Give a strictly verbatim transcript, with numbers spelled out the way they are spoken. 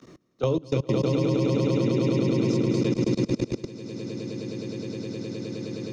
Dogs of